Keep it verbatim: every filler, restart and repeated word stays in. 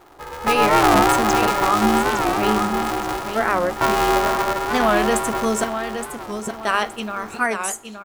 prayer and incense for praise for our Creator. And I wanted us to close. I wanted us to close up that in our hearts.